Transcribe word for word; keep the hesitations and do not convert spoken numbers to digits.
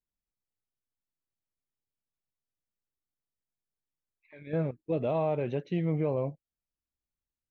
É mesmo? Pô, da hora, já tive um violão.